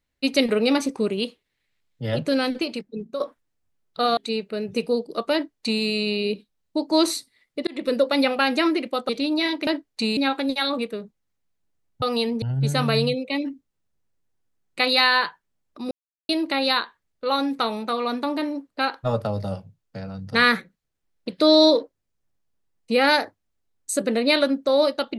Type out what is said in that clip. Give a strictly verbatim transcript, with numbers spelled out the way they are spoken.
Tapi cenderungnya masih gurih. Ya. Itu nanti dibentuk eh, dibentuk diku- apa dikukus itu dibentuk panjang-panjang nanti dipotong jadinya kita dinyal-kenyal gitu. Potongin bisa Hmm. bayangin kan kayak mungkin kayak lontong. Tahu lontong kan, Kak? Tahu tahu tahu. Kayak lontong. Nah, itu dia sebenarnya lento tapi